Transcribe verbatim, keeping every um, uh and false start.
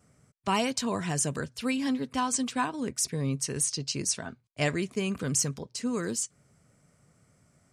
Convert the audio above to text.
Viator has over three hundred thousand travel experiences to choose from. Everything from simple tours